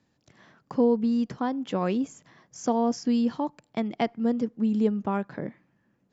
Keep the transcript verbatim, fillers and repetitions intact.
Koh Bee Tuan Joyce Saw Swee Hock and Edmund William Barker